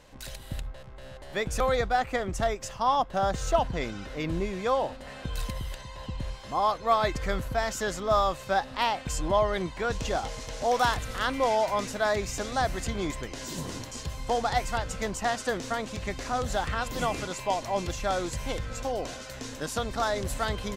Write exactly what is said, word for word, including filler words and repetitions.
Victoria Beckham takes Harper shopping in New York. Mark Wright confesses love for ex Lauren Goodger. All that and more on today's Celebrity Newsbeat. Former X Factor contestant Frankie Kokoza has been offered a spot on the show's hit tour. The Sun claims Frankie